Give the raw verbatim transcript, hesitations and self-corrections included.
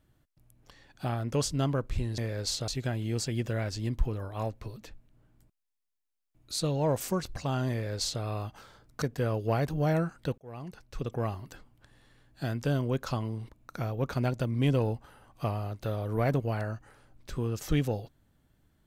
And those number pins is uh, you can use either as input or output. So our first plan is uh, get the white wire, the ground to the ground, and then we can uh, we connect the middle, uh, the red wire to the three volt.